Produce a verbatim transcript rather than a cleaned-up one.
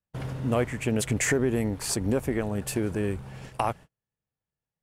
Nitrogen is contributing significantly to the